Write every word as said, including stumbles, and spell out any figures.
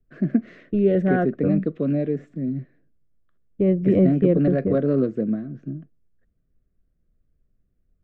Sí, Es que se tengan exacto. que poner, este, Sí, es, que bi- se es tengan que cierto, poner es de cierto. acuerdo los demás, ¿no?